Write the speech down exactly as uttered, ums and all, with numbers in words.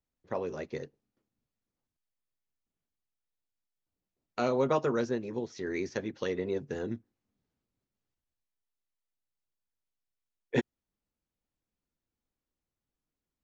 Probably like it. Uh, what about the Resident Evil series? Have you played any of them?